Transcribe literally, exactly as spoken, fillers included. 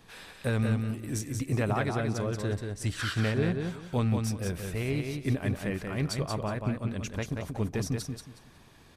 ähm, in der Lage sein sollte, sich schnell und äh, fähig in ein Feld einzuarbeiten und entsprechend aufgrund dessen